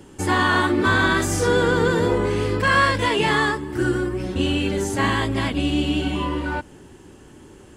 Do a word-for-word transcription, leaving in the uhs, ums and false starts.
さます輝く昼下がり